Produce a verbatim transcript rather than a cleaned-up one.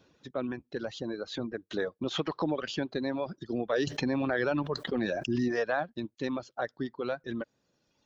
principalmente la generación de empleo. Nosotros como región tenemos y como país tenemos una gran oportunidad, liderar en temas acuícolas el mercado